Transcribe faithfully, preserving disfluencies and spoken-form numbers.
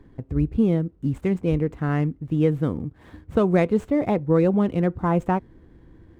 at three p.m. Eastern Standard Time via Zoom. So register at royal one enterprise dot com